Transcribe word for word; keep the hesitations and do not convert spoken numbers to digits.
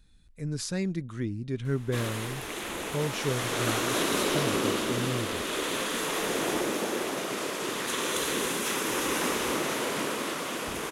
In the same degree did her bearing fall short of those standards for noble.